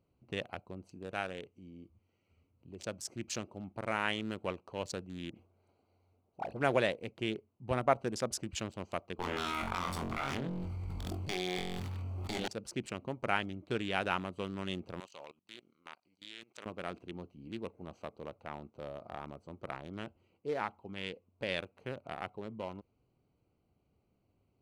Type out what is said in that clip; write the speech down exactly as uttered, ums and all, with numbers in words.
a considerare i le subscription con Prime qualcosa di il problema qual è? È che buona parte delle subscription sono fatte con Prime e le subscription con Prime in teoria ad Amazon non entrano soldi, ma gli entrano per altri motivi. Qualcuno ha fatto l'account a Amazon Prime e ha come perk, ha come bonus